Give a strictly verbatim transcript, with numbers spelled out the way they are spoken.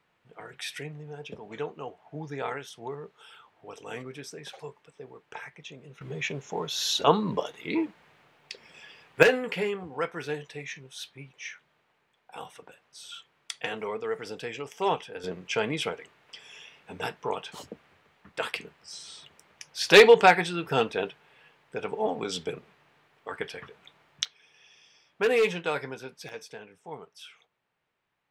are extremely magical. We don't know who the artists were, what languages they spoke, but they were packaging information for somebody. Then came representation of speech, alphabets, and or the representation of thought, as in Chinese writing. And that brought documents, stable packages of content that have always been architected. Many ancient documents had standard formats.